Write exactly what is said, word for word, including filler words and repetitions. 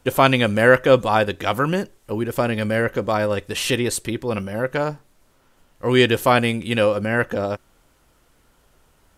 defining America by the government? Are we defining America by, like, the shittiest people in America? Or are we defining, you know, America